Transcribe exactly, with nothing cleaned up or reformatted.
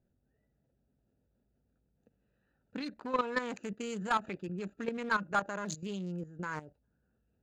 Прикольно, если ты из Африки, где в племенах дата рождения не знают.